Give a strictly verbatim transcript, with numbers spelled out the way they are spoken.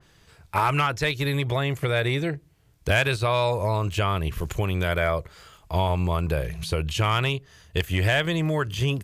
I'm not taking any blame for that either. That is all on Johnny for pointing that out on Monday. So, Johnny, if you have any more jinx